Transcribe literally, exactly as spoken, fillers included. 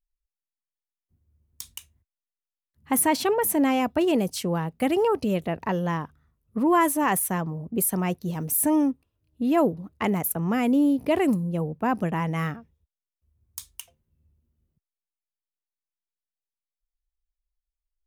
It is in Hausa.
Hasashen masana ya bayyana cewa garin yau da yardar Allah ruwa za a samu bisa maki hamsin yau ana tsammani garin yau babu rana.